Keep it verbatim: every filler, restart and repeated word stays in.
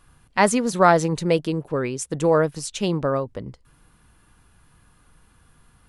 As he was rising to make inquiries, the door of his chamber opened.